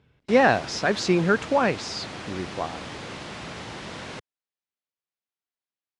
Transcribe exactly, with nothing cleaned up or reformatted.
Yes, I've seen her twice, he replied.